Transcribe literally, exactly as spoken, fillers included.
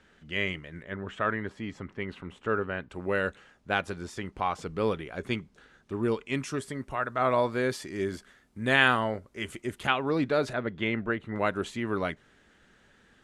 game. And, and we're starting to see some things from Sturdivant to where that's a distinct possibility. I think the real interesting part about all this is now if, if Cal really does have a game-breaking wide receiver like